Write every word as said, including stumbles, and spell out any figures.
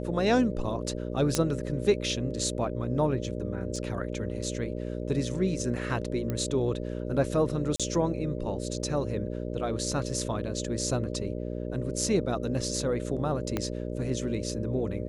For my own part, I was under the conviction, despite my knowledge of the man's character and history, that his reason had been restored, and I felt under a strong impulse to tell him that I was satisfied as to his sanity, and would see about the necessary formalities for his release in the morning.